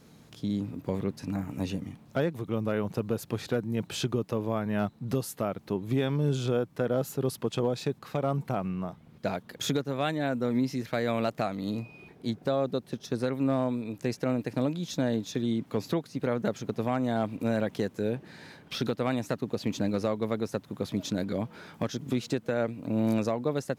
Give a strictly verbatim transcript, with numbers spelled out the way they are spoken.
i powrót na, na ziemię. A jak wyglądają te bezpośrednie przygotowania do startu? Wiemy, że teraz rozpoczęła się kwarantanna. Tak, przygotowania do misji trwają latami. I to dotyczy zarówno tej strony technologicznej, czyli konstrukcji, prawda, przygotowania rakiety, przygotowania statku kosmicznego, załogowego statku kosmicznego. Oczywiście te załogowe statki